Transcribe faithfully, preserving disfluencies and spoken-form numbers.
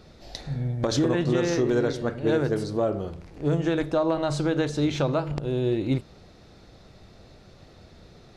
Başka Geleceği, noktaları şubeler açmak gibi evet, hedeflerimiz var mı? Öncelikle Allah nasip ederse inşallah e, ilk